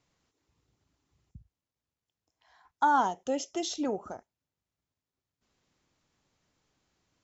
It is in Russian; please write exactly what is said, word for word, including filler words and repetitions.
А, то есть ты шлюха.